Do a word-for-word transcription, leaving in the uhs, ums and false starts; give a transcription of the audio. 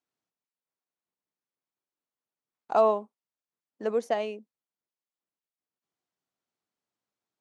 آه، لبورسعيد.